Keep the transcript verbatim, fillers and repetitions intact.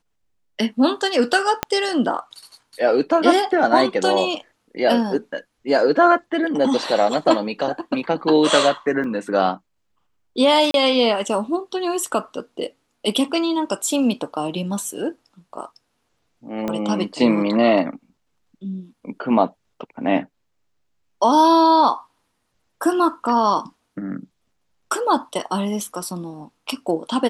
え、本当に疑ってるんだ。いや、疑ってはないけど、いや、うん、いや、疑ってるんだとしたら、あなたの味覚、味覚を疑ってるんですが。いやいやいや、じゃあ本当に美味しかったって。え、逆になんか珍味とかあります？なんか、これ食べて珍味ね、うん、熊とかね。ああ、熊か。うん。熊ってあれですか、その、結構食べ